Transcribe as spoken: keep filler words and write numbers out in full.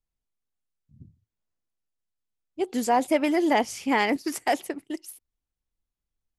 Ya düzeltebilirler yani düzeltebilirsin.